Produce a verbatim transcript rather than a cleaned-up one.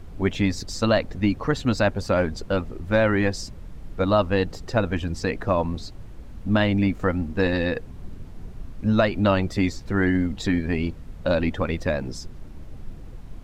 which is select the Christmas episodes of various beloved television sitcoms, mainly from the late nineties through to the early twenty tens.